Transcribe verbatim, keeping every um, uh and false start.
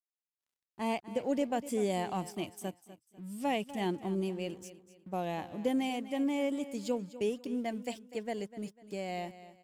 Nej, det, och det är bara tio avsnitt. Så att, verkligen om ni vill bara... Och den, är, den är lite jobbig, men den väcker väldigt mycket